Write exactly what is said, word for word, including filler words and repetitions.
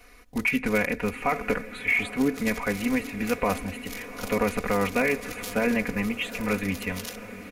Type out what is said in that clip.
Учитывая этот фактор, существует необходимость в безопасности, которая сопровождается социально-экономическим развитием.